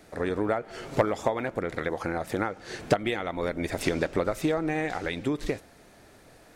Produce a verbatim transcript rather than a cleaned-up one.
desarrollo rural por los jóvenes, por el relevo generacional, también a la modernización de explotaciones, a la industria.